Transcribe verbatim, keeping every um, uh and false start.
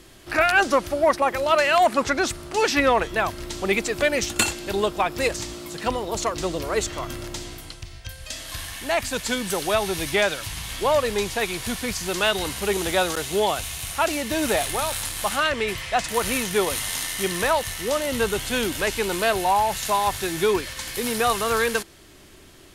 kinds of force, like a lot of elephants are just pushing on it. Now, when he gets it finished, it'll look like this. So come on, let's start building a race car. Next, the tubes are welded together. Welding means taking two pieces of metal and putting them together as one. How do you do that? Well, behind me, that's what he's doing. You melt one end of the tube, making the metal all soft and gooey. Then you melt another end of